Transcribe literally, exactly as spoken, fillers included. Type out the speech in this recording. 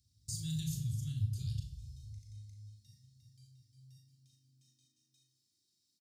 This method for the final cut.